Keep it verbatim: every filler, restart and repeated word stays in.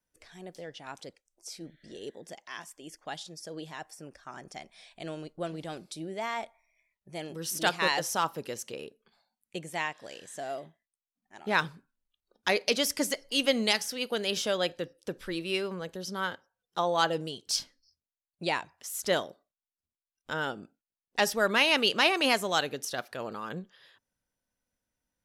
kind of their job to to be able to ask these questions so we have some content. And when we when we don't do that, then we're stuck we have, with esophagus gate. Exactly. So I don't yeah. know. I, I just because even next week when they show like the, the preview, I'm like, there's not a lot of meat. Yeah. Still. Um, as where Miami, Miami has a lot of good stuff going on.